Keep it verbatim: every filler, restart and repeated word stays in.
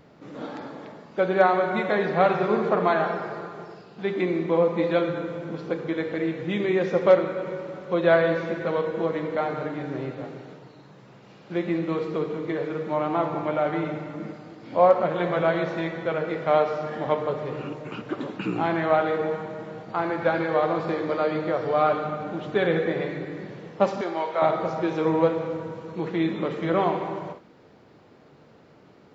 कदर आमदगी का इजहार जरूर फरमाया, लेकिन बहुत ही जल्द मुस्तकबिल करीब ही में यह सफर हो जाए इसकी तवक्को और इम्कान हरगिज़ नहीं था। लेकिन दोस्तों, चूंकि हजरत मौलाना को मलावी और अहले मलावी से एक तरह की खास मोहब्बत है, आने वाले आने जाने वालों से मलावी के अहवाल पूछते रहते हैं, हस्ब मौका हस्ब ज़रूरत मुफीद मशवरों